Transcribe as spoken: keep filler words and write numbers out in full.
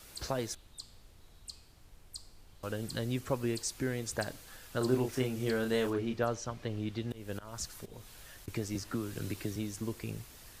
place. And, and you've probably experienced that, a little thing here and there where he does something you didn't even ask for, because he's good and because he's looking